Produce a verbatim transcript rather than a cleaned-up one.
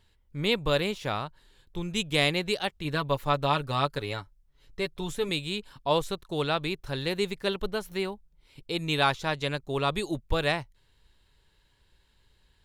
में ब'रें शा तुं'दी गैह्‌नें दी हट्टी दा वफादार गाह्क रेहा आं, ते तुस मिगी औसत कोला बी थल्ले दे विकल्प दसदे ओ? एह् निराशाजनक कोला बी उप्पर ऐ।